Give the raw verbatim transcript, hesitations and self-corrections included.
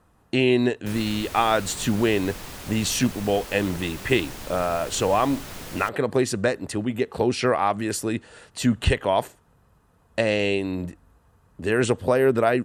in the odds to win the Super Bowl M V P. Uh, so I'm not going to place a bet until we get closer, obviously, to kickoff. And there's a player that I